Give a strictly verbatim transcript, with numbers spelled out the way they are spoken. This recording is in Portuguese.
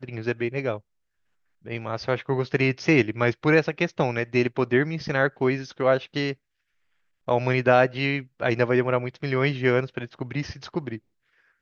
quadrinhos, é bem legal. Bem massa, eu acho que eu gostaria de ser ele, mas por essa questão, né, dele poder me ensinar coisas que eu acho que a humanidade ainda vai demorar muitos milhões de anos para descobrir e se descobrir.